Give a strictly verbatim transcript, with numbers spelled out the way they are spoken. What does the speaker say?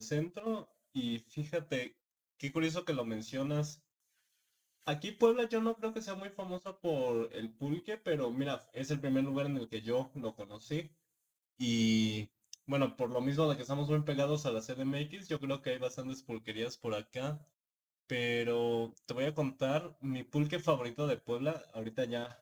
centro. Y fíjate, qué curioso que lo mencionas. Aquí Puebla yo no creo que sea muy famosa por el pulque, pero mira, es el primer lugar en el que yo lo conocí. Y bueno, por lo mismo de que estamos muy pegados a la C D M X, yo creo que hay bastantes pulquerías por acá. Pero te voy a contar mi pulque favorito de Puebla. Ahorita ya